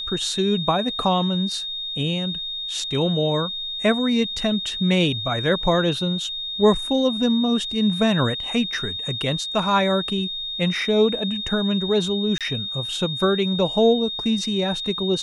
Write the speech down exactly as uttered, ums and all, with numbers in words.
pursued by the Commons, and, still more, every attempt made by their partisans were full of the most inveterate hatred against the hierarchy and showed a determined resolution of subverting the whole ecclesiastical